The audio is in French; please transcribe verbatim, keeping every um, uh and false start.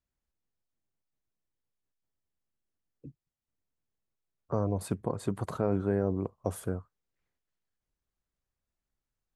Ah non, c'est pas, c'est pas très agréable à faire.